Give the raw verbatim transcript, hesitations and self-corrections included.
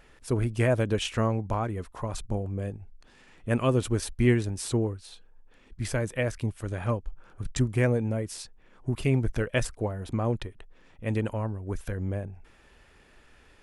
So he gathered a strong body of crossbowmen, and others with spears and swords, besides asking for the help of two gallant knights who came with their esquires mounted and in armor with their men.